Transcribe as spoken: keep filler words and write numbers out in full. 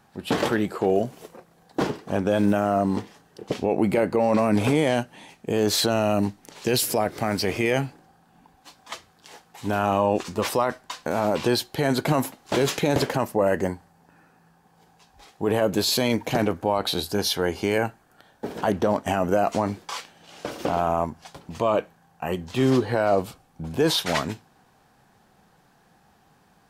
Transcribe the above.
which is pretty cool. And then um, what we got going on here is um, this flock Panzer here. Now the flock, uh, this Panzerkampf, this Panzerkampfwagen would have the same kind of box as this right here. I don't have that one, um, but I do have this one,